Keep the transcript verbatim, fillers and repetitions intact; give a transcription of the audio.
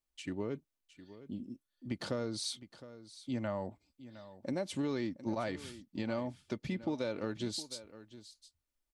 you would, you would, because because you know, you know, and that's really and that's life. Really you know, life, the people you know, that are just that are just